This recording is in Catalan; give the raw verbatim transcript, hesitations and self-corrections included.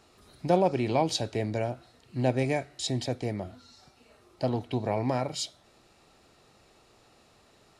De l'abril al setembre, navega sense témer; de l'octubre al març,